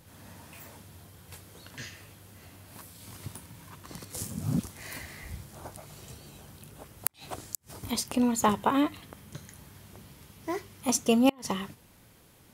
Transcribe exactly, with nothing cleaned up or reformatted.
Es krim rasa apa? Hah? Es krimnya rasa apa?